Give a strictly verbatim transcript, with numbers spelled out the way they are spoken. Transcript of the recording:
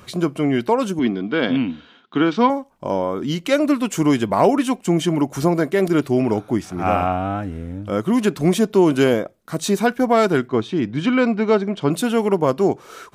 백신 접종률이 떨어지고 있는데 음. 그래서 어, 이 갱들도 주로 이제 마오리족 중심으로 구성된 갱들의 도움을 얻고 있습니다. 아, 예. 어, 그리고 이제 동시에 또 이제 같이 살펴봐야 될 것이 뉴질랜드가 지금 전체적으로 봐도